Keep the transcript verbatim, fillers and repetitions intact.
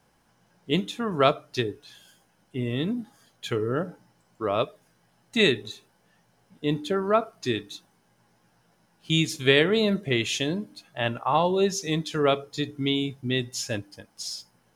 Interrupted. In-ter-rupt-did. Interrupted. He's very impatient and always interrupted me mid-sentence.